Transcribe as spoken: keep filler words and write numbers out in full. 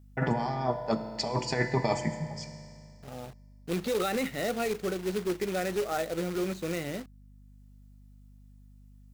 But वहाँ south side तो काफी फेमस है। हाँ उनके गाने हैं भाई थोड़े, जैसे दो तीन गाने जो आए अभी हम लोगों ने सुने हैं